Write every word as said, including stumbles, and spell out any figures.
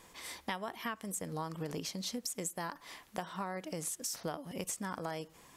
Now, what happens in long relationships is that the heart is slow. It's not like